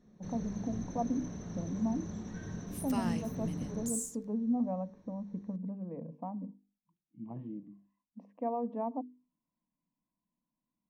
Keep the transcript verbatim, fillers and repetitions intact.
Eu casei com o Klabin Sandman. Five minutes. Absurdas de novela que são as ricas brasileiras, sabe? Imagino. Diz que ela odiava